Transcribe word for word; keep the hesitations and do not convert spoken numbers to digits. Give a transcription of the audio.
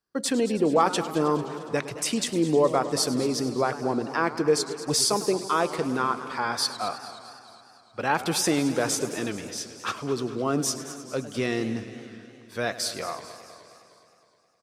Opportunity to watch a film that could teach me more about this amazing black woman activist was something I could not pass up. But after seeing Best of Enemies, I was once again vexed, y'all.